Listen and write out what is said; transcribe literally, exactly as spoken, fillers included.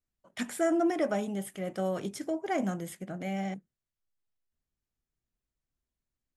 たくさん飲めればいいんですけれど、いちごぐらいなんですけどね。